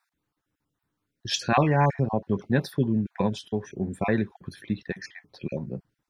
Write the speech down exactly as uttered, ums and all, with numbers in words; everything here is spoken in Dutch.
De straaljager had nog net voldoende brandstof om veilig op het vliegdekschip te landen.